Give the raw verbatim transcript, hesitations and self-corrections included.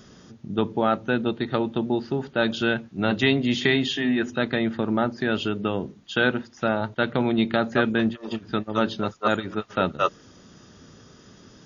dopłatę do tych autobusów, także na dzień dzisiejszy jest taka informacja, że do czerwca ta komunikacja będzie funkcjonować na starych zasadach.